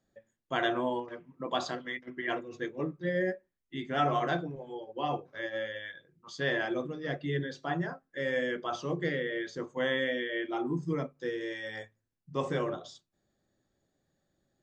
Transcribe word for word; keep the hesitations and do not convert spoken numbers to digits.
para no, no pasarme y no enviar dos de golpe. Y claro, ahora como, wow, eh, no sé, el otro día aquí en España eh, pasó que se fue la luz durante doce horas.